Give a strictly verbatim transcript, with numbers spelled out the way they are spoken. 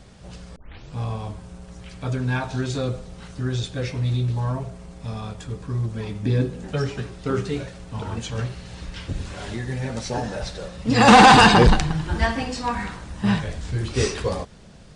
Uh, other than that, there is a there is a special meeting tomorrow uh, to approve a bid. Thursday. Thursday. Oh, I'm sorry. Uh, you're gonna have us all messed up. Nothing tomorrow. Okay. Thursday at twelve.